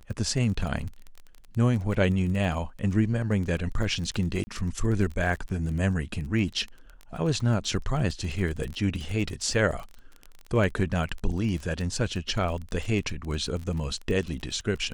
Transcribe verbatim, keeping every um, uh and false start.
At the same time, knowing what I knew now and remembering that impressions can date from further back than the memory can reach, I was not surprised to hear that Judy hated Sarah, though I could not believe that in such a child the hatred was of the most deadly description.